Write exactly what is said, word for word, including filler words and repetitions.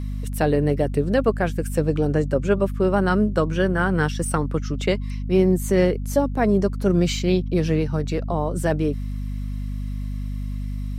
wcale negatywne, bo każdy chce wyglądać dobrze, bo wpływa nam dobrze na nasze samopoczucie. Więc co pani doktor myśli, jeżeli chodzi o zabiegi?